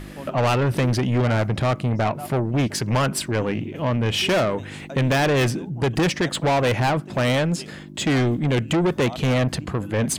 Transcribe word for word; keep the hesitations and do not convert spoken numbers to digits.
a lot of the things that you and I have been talking about for weeks, months really, on this show, and that is the districts, while they have plans to, you know, do what they can to prevent